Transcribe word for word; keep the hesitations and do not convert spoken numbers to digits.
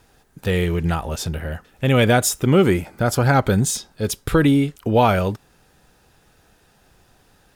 they would not listen to her. Anyway, that's the movie. That's what happens. It's pretty wild.